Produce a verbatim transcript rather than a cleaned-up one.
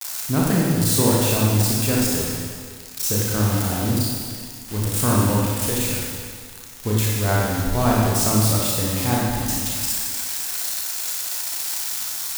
Nothing of the sort shall be suggested, said Colonel Adams, with a firm look at Fisher, which rather implied that some such thing had been suggested.